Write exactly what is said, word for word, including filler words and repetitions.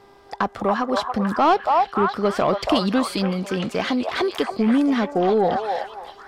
앞으로 하고 싶은 것, 그리고 그것을 어떻게 이룰 수 있는지 이제 한, 함께 고민하고